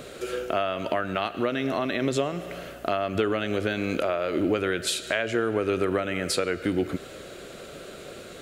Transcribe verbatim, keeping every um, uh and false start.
um, are not running on Amazon. Um, they're running within, uh, whether it's Azure, whether they're running inside of Google.